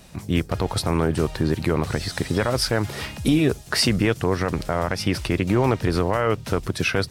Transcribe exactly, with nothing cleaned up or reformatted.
и поток основной идет из регионов Российской Федерации. И к себе тоже российские регионы призывают путешествовать